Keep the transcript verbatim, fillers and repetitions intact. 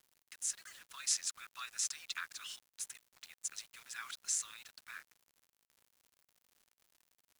Consider the devices whereby the stage actor holds the audience as he goes out at the side and back.